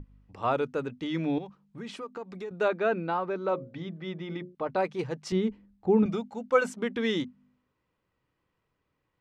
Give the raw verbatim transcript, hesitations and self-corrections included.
ಭಾರತದ್ ಟೀಮು ವಿಶ್ವಕಪ್ ಗೆದ್ದಾಗ ನಾವೆಲ್ಲ ಬೀದ್ಬೀದಿಲಿ ಪಟಾಕಿ ಹಚ್ಚಿ ಕುಣ್ದು ಕುಪ್ಪಳ್ಸ್ಬಿಟ್ವಿ.